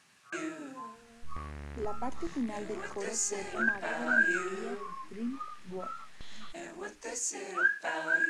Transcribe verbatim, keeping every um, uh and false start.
La parte final del coro fue tomada de la melodía Dream World.